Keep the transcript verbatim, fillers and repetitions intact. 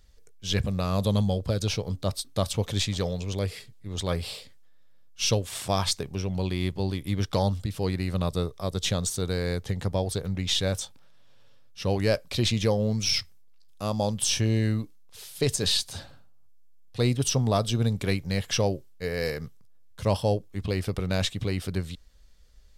zipping around on a moped or something. That's that's what Chrissy Jones was like. He was like so fast, it was unbelievable. He, he was gone before you even had a had a chance to uh, think about it and reset. So yeah, Chrissy Jones. I'm on to fittest. Played with some lads who were in great nick. So um, Krocho, he played for Brunesk, he played for the